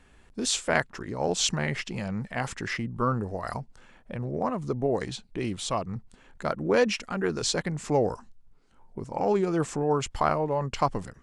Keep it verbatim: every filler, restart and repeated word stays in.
This factory all smashed in after she'd burned a while, and one of the boys, Dave Sodden, got wedged under the second floor, with all the other floors piled on top of him.